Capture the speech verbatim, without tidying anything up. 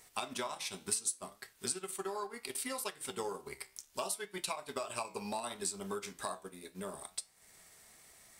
I'm Josh and this is Thunk. Is it a Fedora week? It feels like a Fedora week. Last week we talked about how the mind is an emergent property of neurons.